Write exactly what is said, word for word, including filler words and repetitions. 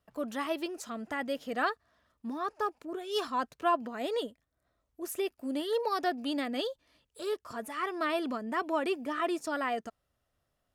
को ड्राइभिङ क्षमता देखेर म त पुरै हतप्रभ भएँ नि। उसले कुनै मद्दतबिना नै एक हजार माइलभन्दा बढी गाडी चलायो त!